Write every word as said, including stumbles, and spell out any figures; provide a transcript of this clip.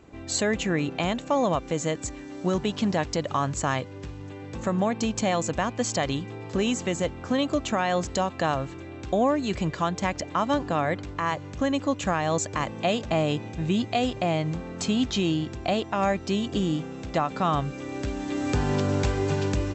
Surgery and follow-up visits will be conducted on-site. For more details about the study, please visit clinical trials dot gov, or you can contact Avantgarde at clinicaltrials at a a v a n t g a r d e dot com.